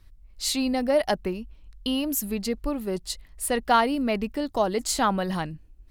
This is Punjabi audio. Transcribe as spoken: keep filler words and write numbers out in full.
ਸ੍ਰੀਨਗਰ ਅਤੇ ਏਮਸ ਵਿਜੈਪੁਰ ਵਿੱਚ ਸਰਕਾਰੀ ਮੈਡੀਕਲ ਕਾਲਜ ਸ਼ਾਮਲ ਹਨ।